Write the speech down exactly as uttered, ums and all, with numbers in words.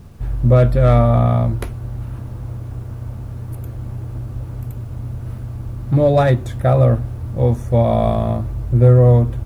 but uh, more light color of uh, the road.